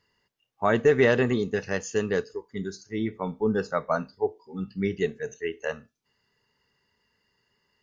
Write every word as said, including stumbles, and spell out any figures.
Heute werden die Interessen der Druckindustrie vom Bundesverband Druck und Medien vertreten.